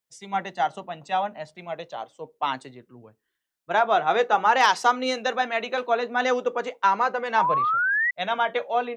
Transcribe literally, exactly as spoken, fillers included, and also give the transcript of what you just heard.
SC માટે ચારસો પંચાવન, એસટી માટે ચારસો પાંચ જેટલું હોય. બરાબર. હવે તમારે આસામની અંદર ભાઈ મેડિકલ કોલેજમાં લેવું તો પછી આમાં તમે ના ભરી શકો. એના માટે ઓલ